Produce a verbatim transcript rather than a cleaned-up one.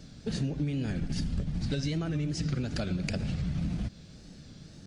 ሙእሚን ነው። ስለዚህ የማንን የምስክርነት ቃል እንቀበል?